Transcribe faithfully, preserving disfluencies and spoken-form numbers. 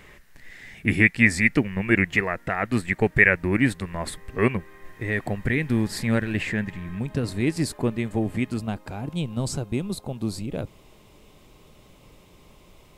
E requisita um número dilatado de cooperadores do nosso plano? É, compreendo, senhor Alexandre. Muitas vezes, quando envolvidos na carne, não sabemos conduzir a